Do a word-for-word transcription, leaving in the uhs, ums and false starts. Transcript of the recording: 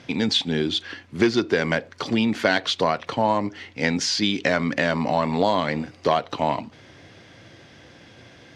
Maintenance News, visit them at clean facts dot com and c m m online dot com.